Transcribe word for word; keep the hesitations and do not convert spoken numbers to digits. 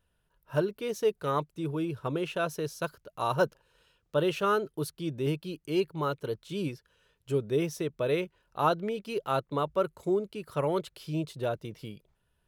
हल्के से कांपती हुई, हमेशा से सख्त आहत, परेशान उसकी देह की एकमात्र चीज़, जो देह से परे, आदमी की आत्मा पर खून की खरोंच खींच जाती थी